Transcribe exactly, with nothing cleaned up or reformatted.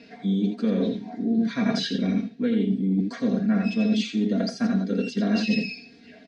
一个乌帕齐拉，位于克那专区的萨德基拉县。